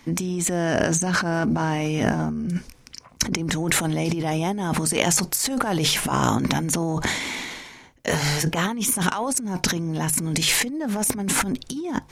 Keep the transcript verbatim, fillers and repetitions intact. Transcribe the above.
diese Sache bei ähm, dem Tod von Lady Diana, wo sie erst so zögerlich war und dann so äh, gar nichts nach außen hat dringen lassen. Und ich finde, was man von ihr